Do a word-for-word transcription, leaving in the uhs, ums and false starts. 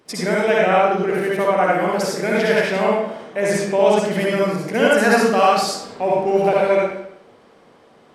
esse grande legado do prefeito Fábio Aragão, essa grande gestão exitosa que vem dando grandes resultados ao povo daquela